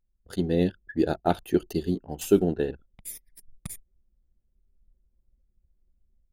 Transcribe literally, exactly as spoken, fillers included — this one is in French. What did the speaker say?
primaire puis à Arthur Terry en secondaire.